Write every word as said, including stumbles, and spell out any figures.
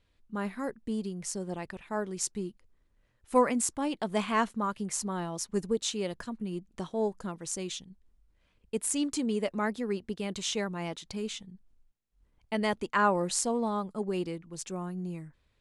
my heart beating so that I could hardly speak. For in spite of the half-mocking smiles with which she had accompanied the whole conversation, it seemed to me that Marguerite began to share my agitation, and that the hour so long awaited was drawing near.